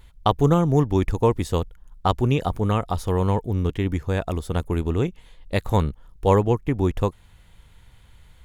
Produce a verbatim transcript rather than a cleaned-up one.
আপোনাৰ মূল বৈঠকৰ পিছত, আপুনি আপোনাৰ আচৰণৰ উন্নতিৰ বিষয়ে আলোচনা কৰিবলৈ এখন পৰৱৰ্তী বৈঠক